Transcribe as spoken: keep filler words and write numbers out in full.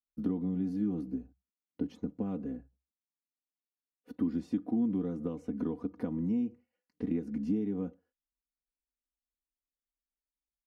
Дрогнули звезды, точно падая. В ту же секунду раздался грохот камней, треск дерева,